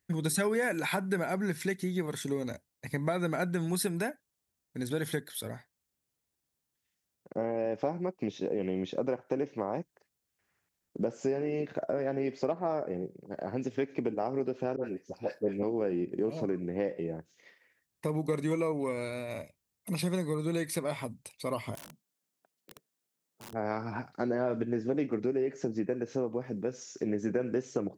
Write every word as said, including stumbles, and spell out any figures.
متساويه لحد ما قبل فليك يجي برشلونه، لكن بعد ما قدم الموسم ده بالنسبه لي فليك بصراحه. آه، فاهمك، مش يعني مش قادر اختلف معاك. بس يعني خ- يعني بصراحة يعني هانز فليك باللي عمله ده فعلا يستحق ان هو ي- يوصل اه. النهائي يعني. طب وجوارديولا و انا شايف ان جوارديولا يكسب اي حد بصراحه يعني. آه، انا بالنسبة لي جوارديولا يكسب زيدان لسبب واحد بس، ان زيدان لسه